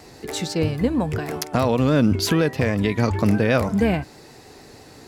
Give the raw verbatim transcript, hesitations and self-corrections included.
주제는 뭔가요? 아, 오늘은 술래태양 얘기할 건데요. 네.